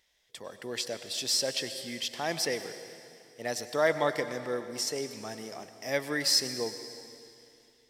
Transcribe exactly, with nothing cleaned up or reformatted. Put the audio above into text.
to our doorstep is just such a huge time saver. And as a Thrive Market member, we save money on every single